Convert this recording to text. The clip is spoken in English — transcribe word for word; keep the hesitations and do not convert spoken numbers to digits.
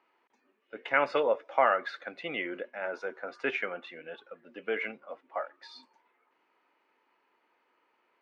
The Council of Parks continued as a constituent unit of the Division of Parks.